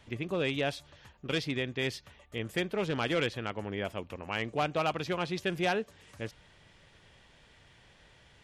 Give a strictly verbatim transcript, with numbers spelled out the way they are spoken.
veinticinco de ellas residentes en centros de mayores en la comunidad autónoma. En cuanto a la presión asistencial, el